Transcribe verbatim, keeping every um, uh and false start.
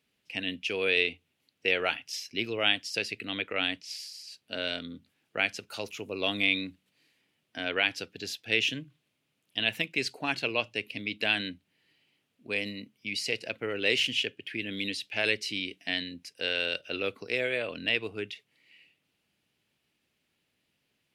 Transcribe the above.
can enjoy their rights, legal rights, socioeconomic rights, um, rights of cultural belonging, uh, rights of participation. And I think there's quite a lot that can be done when you set up a relationship between a municipality and uh, a local area or neighborhood